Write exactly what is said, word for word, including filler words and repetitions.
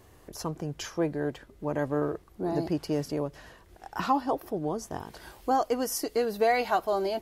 something triggered whatever right. the P T S D was. How helpful was that? Well, it was it was very helpful, and the